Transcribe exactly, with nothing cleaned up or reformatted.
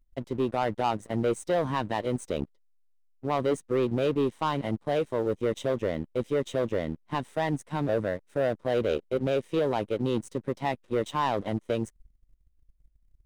to be guard dogs, and they still have that instinct. While this breed may be fine and playful with your children, if your children have friends come over for a playdate, it may feel like it needs to protect your child and things